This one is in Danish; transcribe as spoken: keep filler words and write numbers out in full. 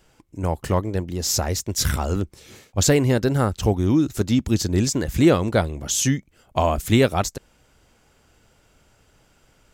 når klokken den bliver seksten tredive. Og sagen her, den har trukket ud, fordi Britta Nielsen af flere omgange var syg, og flere retsstater